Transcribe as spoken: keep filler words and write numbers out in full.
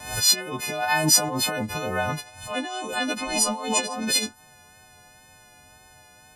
And someone's trying to put around. I know, and the police are just